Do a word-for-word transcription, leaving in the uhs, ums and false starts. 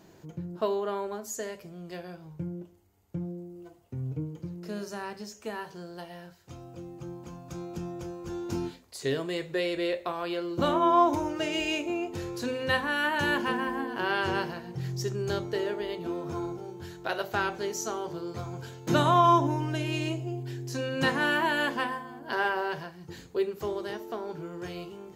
Hold on one second, girl, 'cause I just gotta laugh. Tell me, baby, are you lonely tonight? Sitting up there in your home, by the fireplace all alone. Lonely tonight, waiting for that phone to ring.